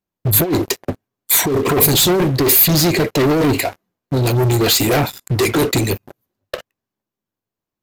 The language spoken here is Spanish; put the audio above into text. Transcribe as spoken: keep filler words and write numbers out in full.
Voigt fue profesor de física teórica en la Universidad de Göttingen.